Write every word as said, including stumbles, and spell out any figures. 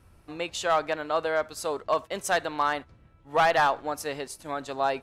Make sure I'll get another episode of Inside the Mind right out once it hits two hundred likes.